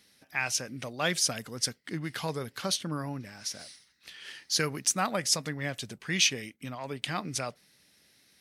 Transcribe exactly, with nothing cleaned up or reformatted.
asset and the life cycle. It's a, we call it a customer owned asset. So it's not like something we have to depreciate. You know, all the accountants out